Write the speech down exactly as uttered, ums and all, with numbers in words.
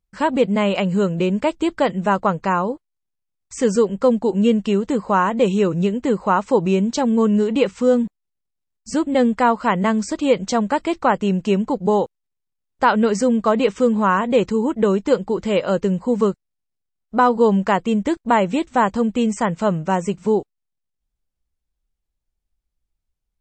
Khác biệt này ảnh hưởng đến cách tiếp cận và quảng cáo. Sử dụng công cụ nghiên cứu từ khóa để hiểu những từ khóa phổ biến trong ngôn ngữ địa phương, giúp nâng cao khả năng xuất hiện trong các kết quả tìm kiếm cục bộ. Tạo nội dung có địa phương hóa để thu hút đối tượng cụ thể ở từng khu vực, bao gồm cả tin tức, bài viết và thông tin sản phẩm và dịch vụ.